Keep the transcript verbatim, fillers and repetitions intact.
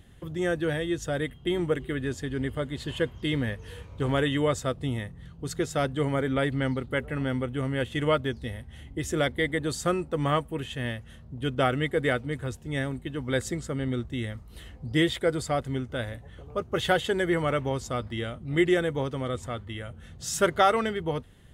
उपलब्धियाँ जो हैं ये सारे टीम वर्क की वजह से, जो निफ़ा की सशक्त टीम है, जो हमारे युवा साथी हैं, उसके साथ जो हमारे लाइफ मेंबर, पैटर्न मेंबर जो हमें आशीर्वाद देते हैं, इस इलाके के जो संत महापुरुष हैं, जो धार्मिक आध्यात्मिक हस्तियां हैं, उनकी जो ब्लेसिंग्स हमें मिलती है, देश का जो साथ मिलता है, और प्रशासन ने भी हमारा बहुत साथ दिया, मीडिया ने बहुत हमारा साथ दिया, सरकारों ने भी बहुत